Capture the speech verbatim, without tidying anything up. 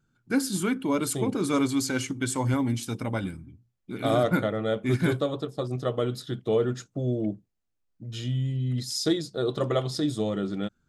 Dessas oito horas, Sim. quantas horas você acha que o pessoal realmente está trabalhando? Ah, cara, na época que eu tava tra- fazendo trabalho de escritório, tipo, de seis. Eu trabalhava seis horas, né?